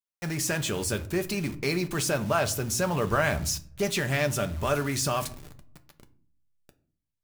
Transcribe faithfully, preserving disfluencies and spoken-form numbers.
and essentials at fifty to eighty percent less than similar brands. Get your hands on buttery soft